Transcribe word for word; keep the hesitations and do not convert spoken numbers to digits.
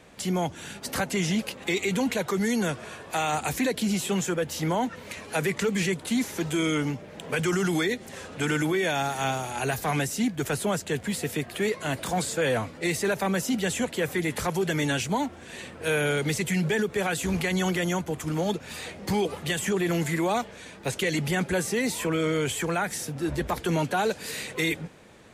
Bâtiment stratégique et, et donc la commune a, a fait l'acquisition de ce bâtiment avec l'objectif de, bah de le louer, de le louer à, à, à la pharmacie de façon à ce qu'elle puisse effectuer un transfert. Et c'est la pharmacie bien sûr qui a fait les travaux d'aménagement, euh, mais c'est une belle opération gagnant-gagnant pour tout le monde, pour bien sûr les Longvillois parce qu'elle est bien placée sur le sur l'axe départemental et